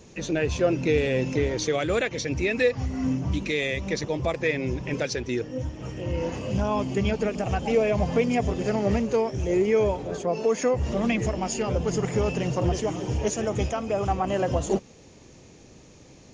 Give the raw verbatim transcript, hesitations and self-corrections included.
Es una decisión que, que se valora, que se entiende y que, que se comparte en, en tal sentido. Eh, no tenía otra alternativa, digamos, Peña, porque en un momento le dio su apoyo con una información, después surgió otra información. Eso es lo que cambia de una manera la ecuación.